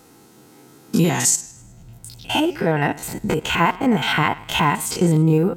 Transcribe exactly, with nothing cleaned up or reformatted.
Yes. Hey grown-ups, the Cat in the Hat cast is a new